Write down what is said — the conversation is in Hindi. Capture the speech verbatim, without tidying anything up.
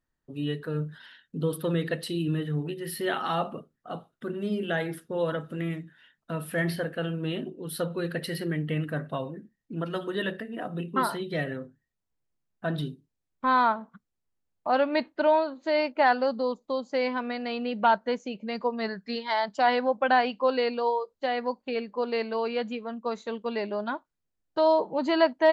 होगी, एक दोस्तों में एक अच्छी इमेज होगी, जिससे आप अपनी लाइफ को और अपने फ्रेंड सर्कल में उस सबको एक अच्छे से मेंटेन कर पाओगे। मतलब मुझे लगता है कि आप बिल्कुल हाँ। सही कह रहे हो। हाँ जी। हाँ, और मित्रों से कह लो, दोस्तों से हमें नई नई बातें सीखने को मिलती हैं, चाहे वो पढ़ाई को ले लो, चाहे वो खेल को ले लो, या जीवन कौशल को ले लो ना। तो मुझे लगता है